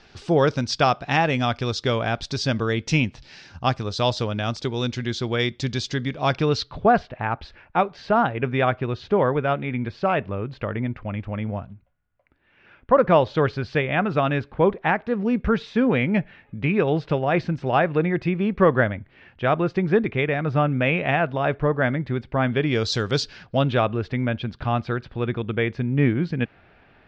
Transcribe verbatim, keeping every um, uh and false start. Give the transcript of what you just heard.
fourth and stop adding Oculus Go apps December eighteenth. Oculus also announced it will introduce a way to distribute Oculus Quest apps outside of the Oculus Store without needing to sideload starting in twenty twenty-one. Protocol sources say Amazon is, quote, actively pursuing deals to license live linear T V programming. Job listings indicate Amazon may add live programming to its Prime Video service. One job listing mentions concerts, political debates, and news. And it